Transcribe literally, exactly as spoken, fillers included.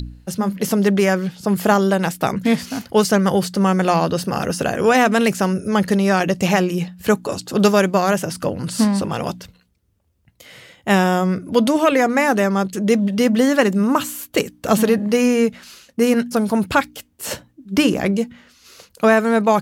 Alltså man, liksom det blev som frallor nästan. Och sen med ost och marmelad och smör och sådär. Och även liksom, man kunde göra det till helgfrukost. Och då var det bara så här scones mm. som man åt. Um, och då håller jag med dig om att det, det blir väldigt mastigt. Alltså mm. det, det, det är en sån kompakt deg. Och även med bak